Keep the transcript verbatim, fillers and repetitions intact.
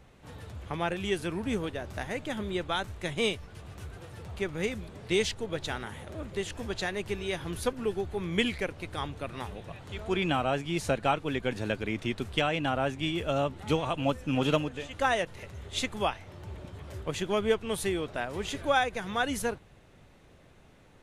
हमारे लिए ज़रूरी हो जाता है कि हम ये बात कहें कि भाई देश को बचाना है और देश को बचाने के लिए हम सब लोगों को मिल करके काम करना होगा। ये पूरी नाराज़गी सरकार को लेकर झलक रही थी, तो क्या ये नाराज़गी जो मौजूदा मुद्दे शिकायत है, शिकवा है, और शिकवा भी अपनों से ही होता है, वो शिकवा है कि हमारी सर